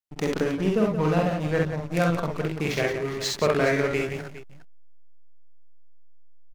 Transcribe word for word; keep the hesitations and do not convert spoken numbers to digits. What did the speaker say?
prohibido volar a nivel mundial con British Airways por la aerolínea.